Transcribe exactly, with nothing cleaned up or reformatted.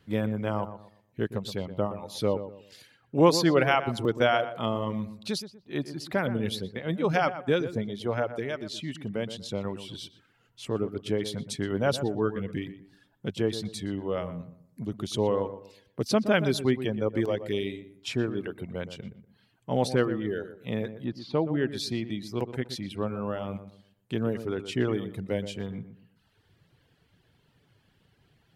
again, and now here comes Sam Darnold. So we'll see what happens with that. Um, just it's, it's kind of an interesting thing. And you'll have, the other thing is you'll have, they have this huge convention center, which is sort of adjacent to, and that's where we're going to be, adjacent to um, Lucas Oil. But sometime this weekend, there'll be like a cheerleader convention, almost every year. And it's so weird to see these little pixies running around, getting ready for their cheerleading convention.